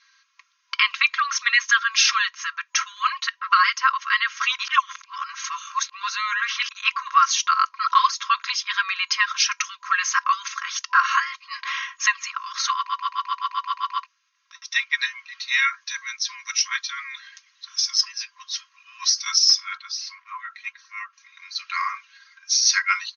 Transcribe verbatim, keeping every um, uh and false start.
Entwicklungsministerin Schulze betont, weiter auf eine friedliche Luftwaffen musöliche ECOWAS-Staaten ausdrücklich ihre militärische Drohkulisse aufrechterhalten. Sind Sie auch so? Ich denke, eine Militärintervention wird scheitern. Da ist das Risiko zu groß, dass, dass so ein Bürgerkrieg wirkt wie im Sudan. Es ist ja gar nicht